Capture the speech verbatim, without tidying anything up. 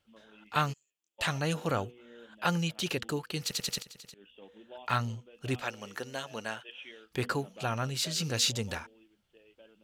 आं थांनाय हराव आंनि टिकेटखौ केन्सेल आं रिफान्ड मोनगोन ना मोना बेखौ लानानैसो जिंगा सिदों दा।